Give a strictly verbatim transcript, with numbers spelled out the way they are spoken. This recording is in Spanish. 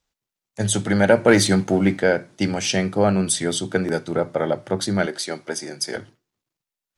En su primera aparición pública, Timoshenko anunció su candidatura para la próxima elección presidencial.